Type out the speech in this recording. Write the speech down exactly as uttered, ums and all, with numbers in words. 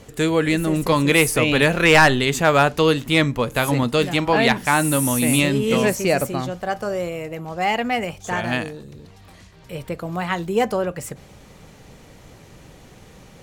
Estoy volviendo a un sí, congreso, sí, sí. pero es real, ella va todo el tiempo, está como sí, todo el claro. tiempo viajando, en sí, movimiento. Sí, eso es sí, cierto. Sí, sí. Yo trato de, de moverme, de estar sí. al, este, como es al día, todo lo que se